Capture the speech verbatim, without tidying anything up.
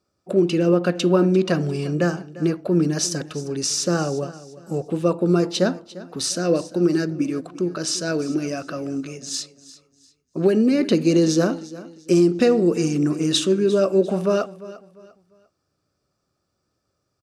kuntira wakati wa mita mwenda ne kumi na ssatu buli ssaawa okuva ku makya ku ssaawa kumi na bbiri okutuuka ssaawa emu ey'akawungeezi. Bwe neetegereza empewo eno esuubirwa okuva